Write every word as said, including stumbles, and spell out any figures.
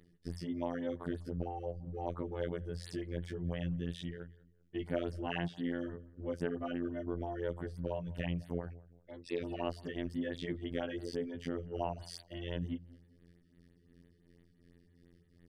to see Mario Cristobal walk away with a signature win this year. Because last year, what's everybody remember Mario Cristobal and the Canes for? He lost to M T S U. He got a signature loss, and he